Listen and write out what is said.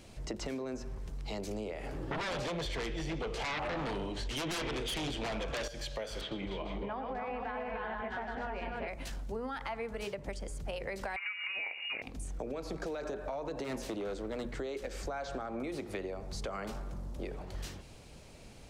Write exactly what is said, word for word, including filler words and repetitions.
to Timberland's Hands in the Air. We're going to demonstrate easy but powerful moves. You'll be able to choose one that best expresses who you are. Don't worry about your non-professional dancer. We want everybody to participate regardless. And once we've collected all the dance videos, we're going to create a flash mob music video starring you.